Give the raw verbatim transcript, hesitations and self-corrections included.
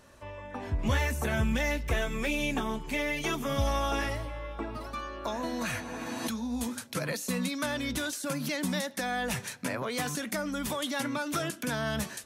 Muéstrame el camino que yo voy. Oh, tú, tú eres el imán y yo soy el metal. Me voy acercando y voy armando el plan.